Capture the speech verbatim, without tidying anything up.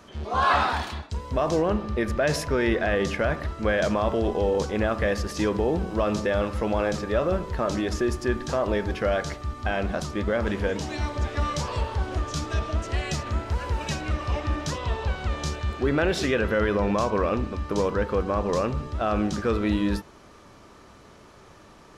What? Marble run, it's basically a track where a marble, or in our case a steel ball, runs down from one end to the other, can't be assisted, can't leave the track, and has to be gravity fed. We managed to get a very long marble run, the world record marble run, um, because we used